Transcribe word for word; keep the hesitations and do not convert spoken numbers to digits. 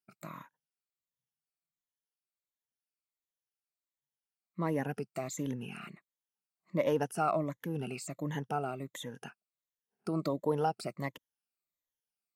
Maija räpyttää silmiään. Ne eivät saa olla kyynelissä, kun hän palaa lypsyltä. Tuntuu kuin lapset näki.